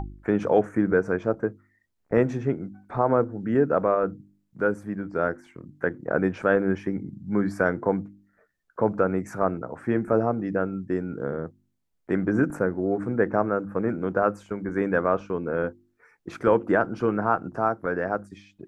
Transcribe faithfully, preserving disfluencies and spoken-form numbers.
Finde ich auch viel besser. Ich hatte Hähnchenschinken ein paar Mal probiert, aber das ist, wie du sagst, schon. Da, an den Schweineschinken, muss ich sagen, kommt, kommt da nichts ran. Auf jeden Fall haben die dann den, äh, den Besitzer gerufen, der kam dann von hinten und da hat sich schon gesehen, der war schon, äh, ich glaube, die hatten schon einen harten Tag, weil der hat sich